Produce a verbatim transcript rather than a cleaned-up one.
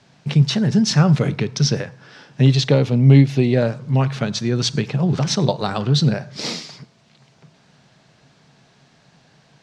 Thinking, you know, it doesn't sound very good, does it? And you just go over and move the uh, microphone to the other speaker. Oh, that's a lot louder, isn't it?